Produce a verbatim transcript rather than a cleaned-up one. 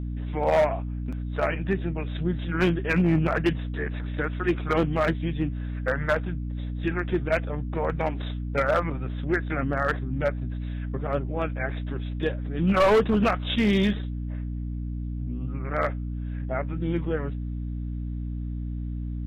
Four. Scientists in both Switzerland and the United States successfully cloned mice using a method similar to that of Gordon's. However, the Swiss and American methods required one extra step. And no, it was not cheese. After the nuclear was